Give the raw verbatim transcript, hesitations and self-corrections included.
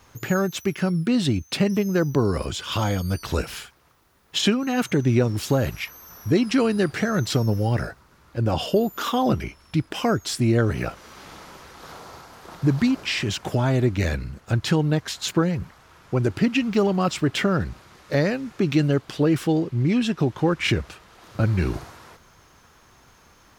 Parents become busy tending their burrows high on the cliff. Soon after the young fledge, they join their parents on the water, and the whole colony departs the area. The beach is quiet again until next spring, when the pigeon guillemots return and begin their playful musical courtship anew.